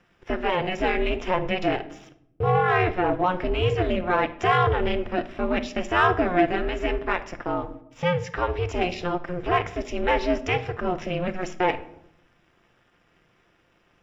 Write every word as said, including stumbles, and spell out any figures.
The Venn is only ten digits. Moreover, one can easily write down an input for which this algorithm is impractical, since computational complexity measures difficulty with respect